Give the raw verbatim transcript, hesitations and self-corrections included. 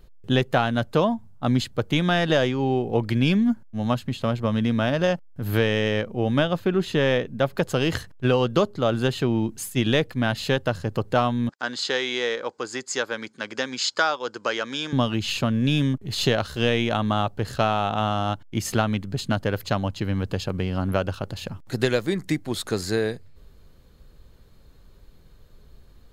לטענתו, המשפטים האלה היו הוגנים, הוא ממש משתמש במילים האלה, והוא אומר אפילו שדווקא צריך להודות לו על זה שהוא סילק מהשטח את אותם אנשי אופוזיציה ומתנגדי משטר עוד בימים הראשונים שאחרי המהפכה האסלאמית בשנת אלף תשע מאות שבעים ותשע באיראן ועד אחת השעה. כדי להבין טיפוס כזה,